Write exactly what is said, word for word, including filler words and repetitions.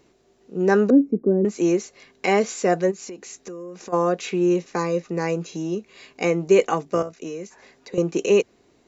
Number sequence is S seven six two four three five nine T and date of birth is twenty-eight